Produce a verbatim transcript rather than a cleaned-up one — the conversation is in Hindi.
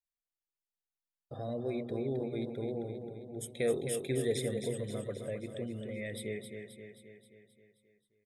हाँ वही तो वही तो उसके उसकी वजह से हमको सुनना पड़ता है कि तुमने ऐसे